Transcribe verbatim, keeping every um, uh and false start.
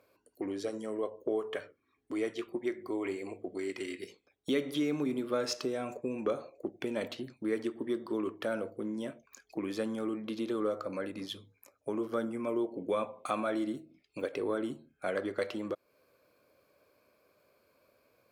ku luzannya lwa kwota bwe yagikubye ggoolo emu ku bwereere. Yaggyeemu Yunivasite ya Nkumba ku penalty bwe yagikubye ggoolo ttaano ku nnya ku luzannya oluddirira olw'akamalirizo oluvannyuma lw'okugwa amaliri nga tewali alabye katimba.